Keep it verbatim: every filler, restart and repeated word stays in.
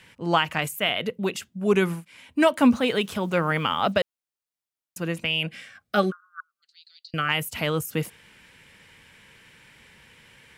like I said, which would have not completely killed the rumour, but would have been a denies Taylor Swift.